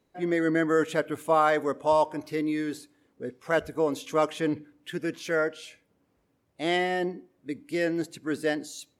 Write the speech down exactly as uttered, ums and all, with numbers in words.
You may remember chapter five, where Paul continues with practical instruction to the church and begins to present